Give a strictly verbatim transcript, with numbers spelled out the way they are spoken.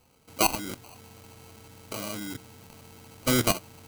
Um, um, over.